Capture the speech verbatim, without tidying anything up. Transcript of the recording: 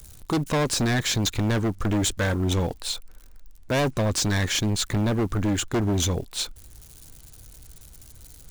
Good thoughts and actions can never produce bad results. Bad thoughts and actions can never produce good results.